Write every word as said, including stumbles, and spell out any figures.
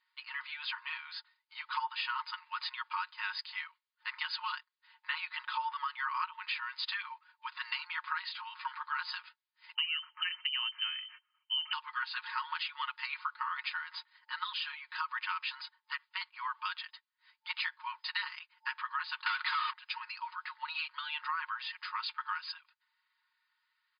interviews, or news, you call the shots on what's in your podcast queue. And guess what? Now you can call them on your auto insurance too, with the Name Your Price tool from Progressive. Tell Progressive how much you want to pay for car insurance, and they'll show you coverage options that fit your budget. Get your quote today at Progressive dot com to join the over twenty-eight million drivers who trust Progressive.